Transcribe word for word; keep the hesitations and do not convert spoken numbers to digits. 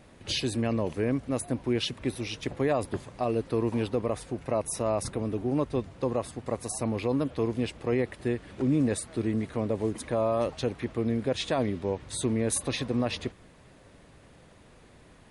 trzyzmianowym następuje szybkie zużycie pojazdów, ale to również dobra współpraca z Komendą Główną, to dobra współpraca z samorządem, to również projekty unijne, z którymi Komenda Wojewódzka czerpie pełnymi garściami, bo w sumie sto siedemnaście